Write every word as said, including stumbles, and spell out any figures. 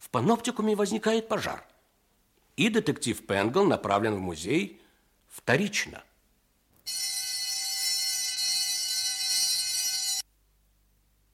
В паноптикуме возникает пожар, и детектив Пенгл направлен в музей вторично.